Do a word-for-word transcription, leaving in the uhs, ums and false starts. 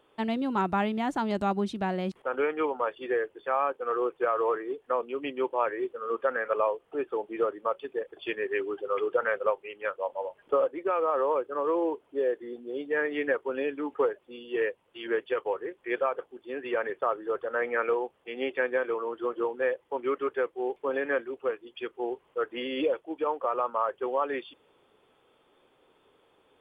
တန်တွဲမြို့မှာဘာတွေများဆောင်ရွက်သွားဖို့ရှိပါလဲတန်တွဲမြို့မှာရှိတဲ့တခြားကျွန်တော်တို့ဆရာတော်တွေနောက်မြို့မိမြို့ဖတွေကျွန်တော်တို့တက်နိုင်တဲ့လောက်တွေ့ဆုံပြီးတော့ဒီမှာဖြစ်တဲ့အခြေအနေတွေကိုကျွန်တော်တို့တက်နိုင်တဲ့လောက်မေးမြန်းသွားမှာပါဆိုတော့အဓိကကတော့ကျွန်တော်တို့ရဲ့ဒီငြိမ်းချမ်းရေးနဲ့ပွင့်လင်းလူ့ဖွဲ့စည်းရဲ့ဒီရွယ်ချက်ပေါ့လေဒေသတစ်ခုချင်းစီကနေစပြီးတော့တနိုင်ငံလုံးငြိမ်းငြိမ်းချမ်းချမ်းလုံလုံခြုံခြုံနဲ့ဖွံ့ဖြိုးတိုးတက်ဖို့ပွင့်လင်းတဲ့လူ့ဖွဲ့စည်းဖြစ်ဖို့ဒီအခုပြောင်းကာလမှာကြုံရလေရှိ